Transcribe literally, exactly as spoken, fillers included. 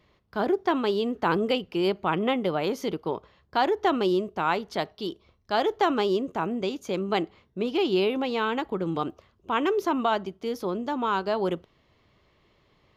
கருத்தம்மையின் தங்கைக்கு பன்னெண்டு வயசு இருக்கும். கருத்தம்மையின் தாய் சக்கி. கருத்தம்மையின் தந்தை செம்பன். மிக ஏழ்மையான குடும்பம். பணம் சம்பாதித்து சொந்தமாக ஒரு